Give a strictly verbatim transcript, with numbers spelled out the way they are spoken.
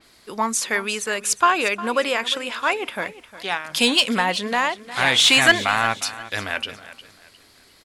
once her visa expired, nobody actually hired her. Yeah. Can you imagine that? I She's cannot an, imagine.